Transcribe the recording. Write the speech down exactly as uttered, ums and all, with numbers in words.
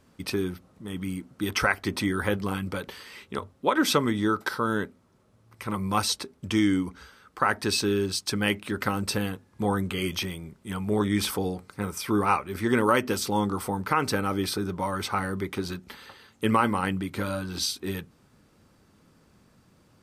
to maybe be attracted to your headline, but you know, what are some of your current kind of must-do practices to make your content more engaging, you know, more useful kind of throughout? If you're going to write this longer form content, obviously the bar is higher because it, in my mind, because it